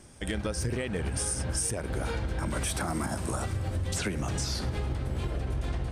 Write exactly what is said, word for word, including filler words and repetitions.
Agentas Reneris serga. How much time I have left? Three months.